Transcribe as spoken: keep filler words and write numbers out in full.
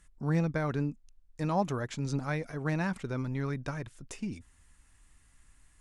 ran about in, in all directions, and I, I ran after them and nearly died of fatigue.